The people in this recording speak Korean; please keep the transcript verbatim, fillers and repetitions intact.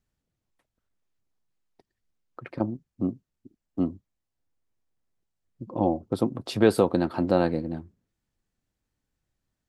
그렇게 하면, 음, 음. 어, 그래서 뭐 집에서 그냥 간단하게 그냥